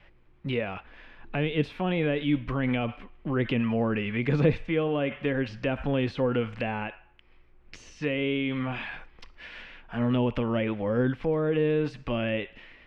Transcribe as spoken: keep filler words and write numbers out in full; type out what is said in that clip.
Yeah. I mean, it's funny that you bring up Rick and Morty, because I feel like there's definitely sort of that same, I don't know what the right word for it is, but